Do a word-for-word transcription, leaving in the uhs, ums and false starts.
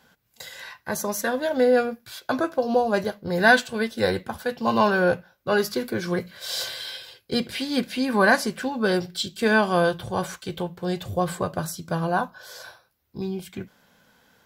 à s'en servir, mais euh, un peu pour moi, on va dire. Mais là, je trouvais qu'il allait parfaitement dans le dans le style que je voulais. Et puis, et puis voilà, c'est tout. Ben, un petit cœur euh, trois qui est tamponné trois fois par-ci par-là, minuscule.